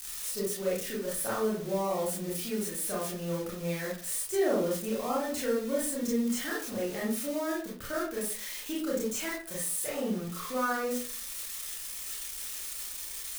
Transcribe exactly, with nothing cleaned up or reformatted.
its way through the solid walls and diffuse itself in the open air. Still, if the auditor listened intently and for the purpose, he could detect the same cries,